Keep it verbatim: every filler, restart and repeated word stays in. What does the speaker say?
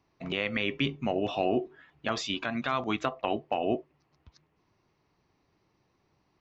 平嘢未必冇好，有時更加會執到寶